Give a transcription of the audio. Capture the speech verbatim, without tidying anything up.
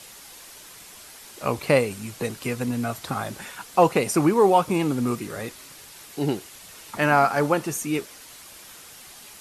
Okay, you've been given enough time. Okay, so we were walking into the movie, right? Mm-hmm. And uh, I went to see it